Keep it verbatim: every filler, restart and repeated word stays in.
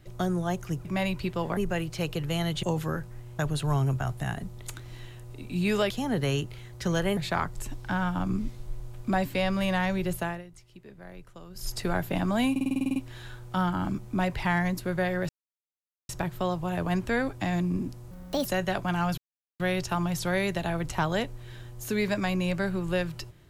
Unlikely. Many people were. Anybody take advantage over. I was wrong about that. You like candidate to let in. Shocked. Um, my family and I, we decided to keep it very close to our family. Um, my parents were very respectful of what I went through, and they said that when I was ready to tell my story that I would tell it. So even my neighbor who lived